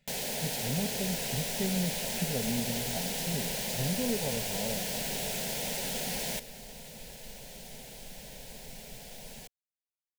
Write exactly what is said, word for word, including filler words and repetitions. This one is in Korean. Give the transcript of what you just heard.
잘못된 기록 때문에 기피가 없는 경우가 많지, 정도에 따라서